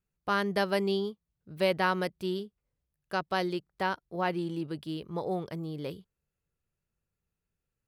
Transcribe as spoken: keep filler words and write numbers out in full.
ꯄꯥꯟꯗꯚꯅꯤ, ꯕꯦꯗꯃꯇꯤ, ꯀꯄꯥꯂꯤꯛꯇ ꯋꯥꯔꯤ ꯂꯤꯕꯒꯤ ꯃꯑꯣꯡ ꯑꯅꯤ ꯂꯩ꯫